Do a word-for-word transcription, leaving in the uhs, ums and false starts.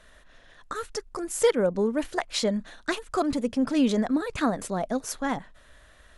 After considerable reflection, I have come to the conclusion that my talents lie elsewhere.